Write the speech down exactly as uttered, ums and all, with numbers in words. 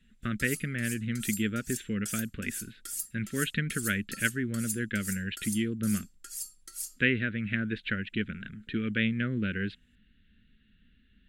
Pompey commanded him to give up his fortified places, and forced him to write to every one of their governors to yield them up, they having had this charge given them, to obey no letters